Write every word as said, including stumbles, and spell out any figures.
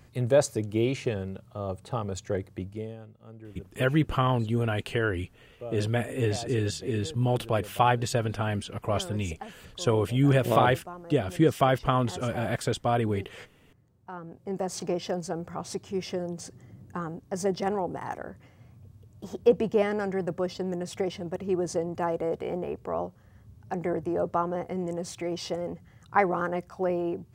investigation of Thomas Drake began under the every pound you and I carry is is is is multiplied five to seven times across the knee. So if you have five, yeah, if you have five pounds uh, excess body weight, um, investigations and prosecutions um, as a general matter, it began under the Bush administration, but he was indicted in April under the Obama administration. Ironically,